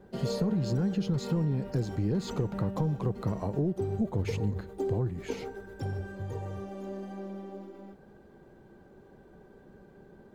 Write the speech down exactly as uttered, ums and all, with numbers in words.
Historii znajdziesz na stronie sbs.com.au ukośnik Polish.